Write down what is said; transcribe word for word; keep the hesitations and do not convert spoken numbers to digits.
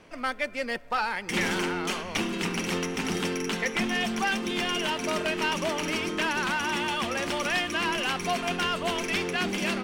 Que tiene España, que tiene España la torre más bonita, ole morena, la torre más bonita, mi